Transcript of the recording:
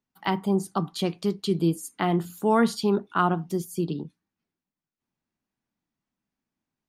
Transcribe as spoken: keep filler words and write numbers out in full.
Athens objected to this and forced him out of the city.